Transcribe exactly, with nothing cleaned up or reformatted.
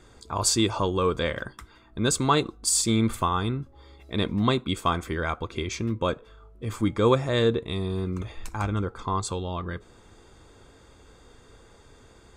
I'll see hello there. And this might seem fine, and it might be fine for your application, but if we go ahead and add another console log, right?